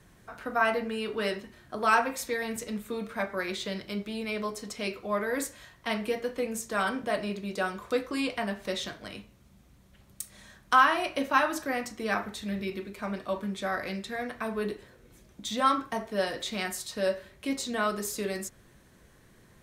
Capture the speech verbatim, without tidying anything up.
provided me with a lot of experience in food preparation and being able to take orders and get the things done that need to be done quickly and efficiently. I, if I was granted the opportunity to become an open jar intern, I would jump at the chance to get to know the students.